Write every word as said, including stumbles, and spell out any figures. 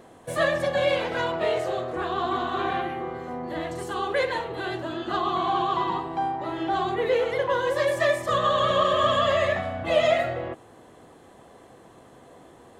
Certainly the basal crime. Let us all remember the law. One law revealed in Moses' time.